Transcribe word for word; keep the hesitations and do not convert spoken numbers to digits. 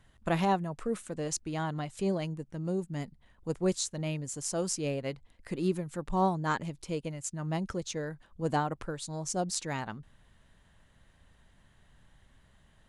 but I have no proof for this beyond my feeling that the movement with which the name is associated could even for Paul not have taken its nomenclature without a personal substratum.